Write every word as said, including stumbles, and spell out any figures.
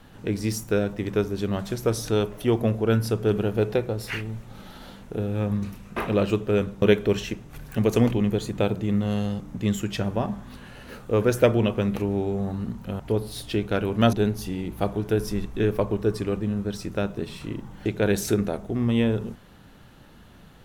există activități de genul acesta, să fie o concurență pe brevete, ca să uh, îl ajut pe rector și învățământul universitar din, uh, din Suceava. Uh, vestea bună pentru uh, toți cei care urmează studenții facultății, uh, facultăților din universitate și cei care sunt acum e